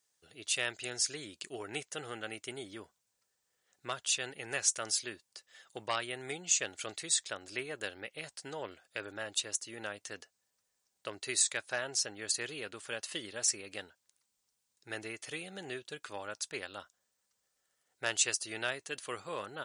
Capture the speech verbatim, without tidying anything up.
i Champions League år nittonhundranittionio. Matchen är nästan slut och Bayern München från Tyskland leder med ett noll över Manchester United. De tyska fansen gör sig redo för att fira segern. Men det är tre minuter kvar att spela. Manchester United får hörna